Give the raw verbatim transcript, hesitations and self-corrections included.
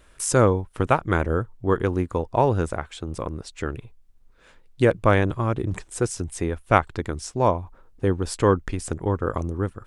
So, for that matter, were illegal all his actions on this journey. Yet by an odd inconsistency of fact against law, they restored peace and order on the river.